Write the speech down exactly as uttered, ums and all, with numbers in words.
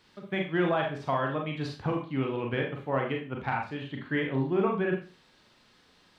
don't think real life is hard. Let me just poke you a little bit before I get to the passage to create a little bit of